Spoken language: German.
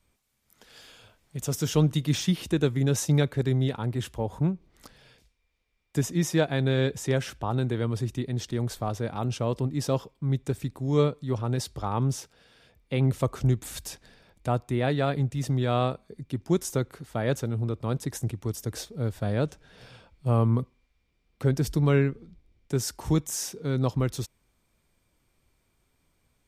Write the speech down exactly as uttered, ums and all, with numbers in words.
Jetzt hast du schon die Geschichte der Wiener Singakademie angesprochen. Das ist ja eine sehr spannende, wenn man sich die Entstehungsphase anschaut und ist auch mit der Figur Johannes Brahms eng verknüpft, da der ja in diesem Jahr Geburtstag feiert, seinen hundertneunzigsten Geburtstag äh, feiert. Ähm, könntest du mal das kurz äh, nochmal zusammen